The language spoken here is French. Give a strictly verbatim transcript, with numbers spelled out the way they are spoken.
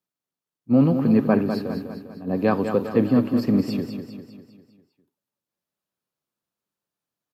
Mon oncle n'est pas le seul. Malaga reçoit très bien tous ces messieurs.